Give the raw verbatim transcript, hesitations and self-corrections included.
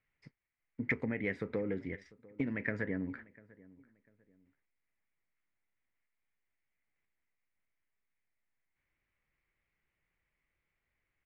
Yo comería esto todos los días y no me cansaría nunca.